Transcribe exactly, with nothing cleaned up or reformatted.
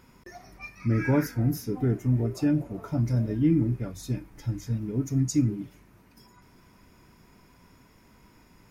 美国从此对中国艰苦抗战的英勇表现产生由衷敬意。